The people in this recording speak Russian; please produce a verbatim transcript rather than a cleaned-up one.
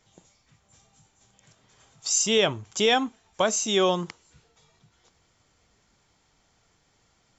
всем тем passion